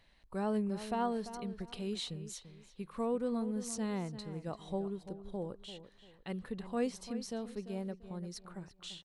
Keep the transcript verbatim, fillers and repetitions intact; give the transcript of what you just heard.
Growling the foulest imprecations, he crawled along the sand till he got hold of the porch, and could hoist himself again upon his crutch.